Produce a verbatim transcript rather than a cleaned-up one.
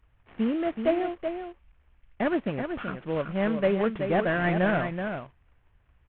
See, Miss Dale? Everything is Everything possible of him. They work together, I know. I know.